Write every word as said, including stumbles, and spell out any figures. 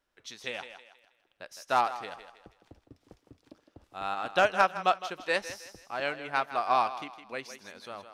which is here. Let's start here. Uh, I don't have much of this. I only have like, ah, oh, I keep wasting it as well.